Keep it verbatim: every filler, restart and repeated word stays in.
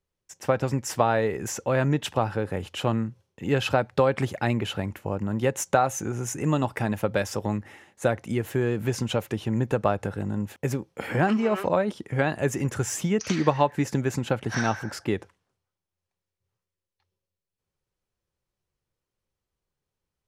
zweitausendzwei ist euer Mitspracherecht schon, ihr schreibt, deutlich eingeschränkt worden. Und jetzt das ist es immer noch keine Verbesserung, sagt ihr, für wissenschaftliche Mitarbeiterinnen. Also hören die auf euch? Hören, also interessiert die überhaupt, wie es dem wissenschaftlichen Nachwuchs geht?